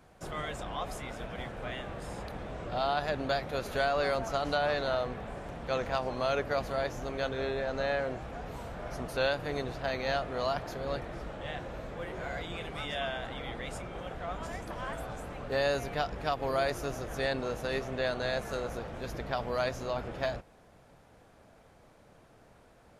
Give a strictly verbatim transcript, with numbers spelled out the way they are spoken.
As far as the off-season, what are your plans? Uh, heading back to Australia on Sunday, and um, got a couple of motocross races I'm going to do down there, and some surfing, and just hang out and relax, really. Yeah. What are, are you going to be? Uh, are you going to be racing motocross? Yeah, there's a cu couple races. It's the end of the season down there, so there's a, just a couple races I can catch.